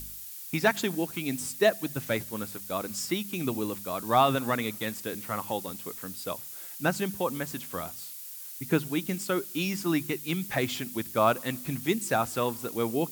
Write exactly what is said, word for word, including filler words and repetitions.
He's actually walking in step with the faithfulness of God and seeking the will of God rather than running against it and trying to hold on to it for himself. And that's an important message for us because we can so easily get impatient with God and convince ourselves that we're walking